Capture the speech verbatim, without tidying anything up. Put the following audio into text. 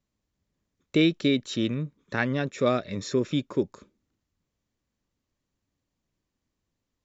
Tay Kay Chin Tanya Chua and Sophia Cooke